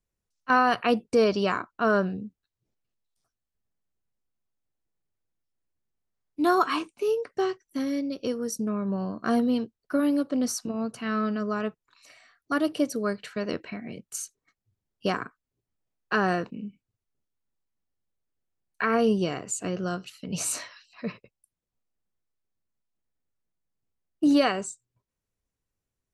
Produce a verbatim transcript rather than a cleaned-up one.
Uh, I did, yeah. Um, no, I think back then it was normal. I mean, growing up in a small town, a lot of a lot of kids worked for their parents. Yeah. Um, I yes, I loved Phineas and Ferb. Yes.